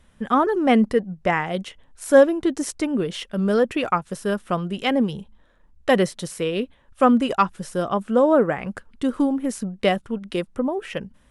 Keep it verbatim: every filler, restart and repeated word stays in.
an ornamented badge serving to distinguish a military officer from the enemy, that is to say, from the officer of lower rank to whom his death would give promotion.